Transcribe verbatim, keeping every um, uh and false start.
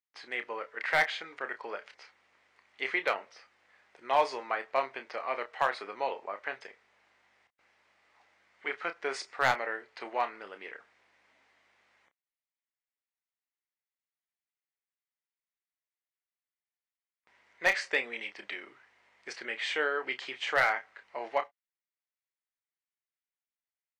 to enable a retraction vertical lift. If you don't, the nozzle might bump into other parts of the mold while printing. We put this parameter to one millimeter. Next thing we need to do is to make sure we keep track of what